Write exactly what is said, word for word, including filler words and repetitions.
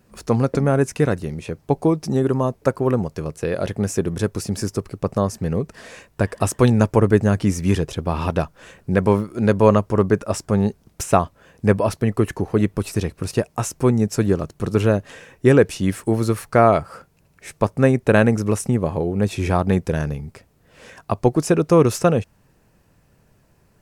v tomhle tom já vždycky radím, že pokud někdo má takovouhle motivaci a řekne si, dobře, pustím si stopky patnáct minut, tak aspoň napodobit nějaký zvíře, třeba hada, nebo, nebo napodobit aspoň psa, nebo aspoň kočku, chodit po čtyřech, prostě aspoň něco dělat, protože je lepší v uvozovkách špatný trénink s vlastní vahou, než žádný trénink. A pokud se do toho dostaneš,